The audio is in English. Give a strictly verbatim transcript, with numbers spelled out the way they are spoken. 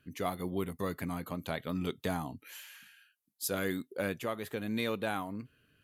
Drago would have broken eye contact and looked down. So uh, Drago's going to kneel down